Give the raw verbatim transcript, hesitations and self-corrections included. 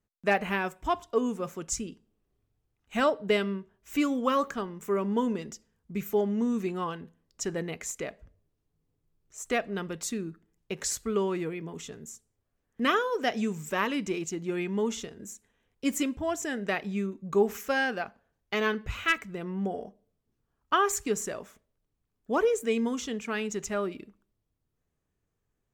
that have popped over for tea. Help them feel welcome for a moment before moving on to the next step. Step number two, explore your emotions. Now that you've validated your emotions, it's important that you go further and unpack them more. Ask yourself, what is the emotion trying to tell you?